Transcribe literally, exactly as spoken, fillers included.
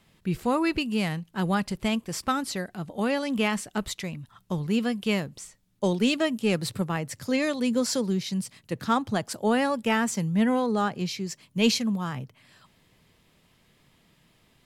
Before we begin, I want to thank the sponsor of Oil and Gas Upstream, Oliva Gibbs. Oliva Gibbs provides clear legal solutions to complex oil, gas, and mineral law issues nationwide.